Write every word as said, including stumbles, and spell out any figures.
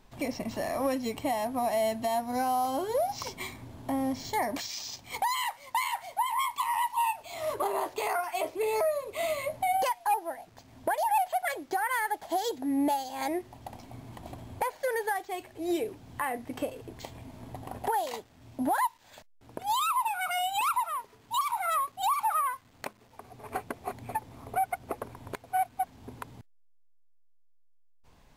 Excuse me, sir. Would you care for a beverage? Uh, sure. My mascara is smearing! Get over it! When are you gonna take my daughter out of the cage, man? As soon as I take you out of the cage. Wait, what?